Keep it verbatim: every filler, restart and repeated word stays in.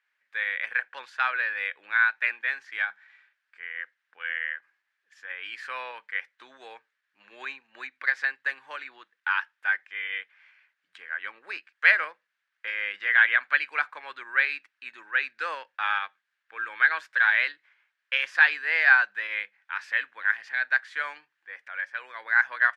de, es responsable de una tendencia que pues se hizo, que estuvo muy, muy presente en Hollywood hasta que llega John Wick. Pero eh, llegarían películas como The Raid y The Raid dos a por lo menos traer esa idea de hacer buenas escenas de acción, de establecer una buena